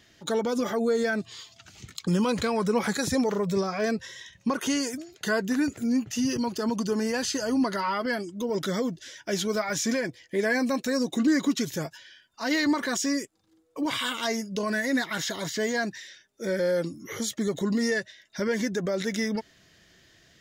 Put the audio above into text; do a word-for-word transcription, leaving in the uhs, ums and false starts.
kalabaad waxa weeyaan nimankan wadan waxay ka sii marro dilaaceen markii kaadirin intii maanta ama gudoomiyaashii ay u magacaabeen gobolka Hawd ay wada casileen ilaayan dantayadu kulmiye ku jirta ayay markaasi waxa ay dooneen inay carsha carsheeyaan xisbiga kulmiye habeenkii dabaaldegay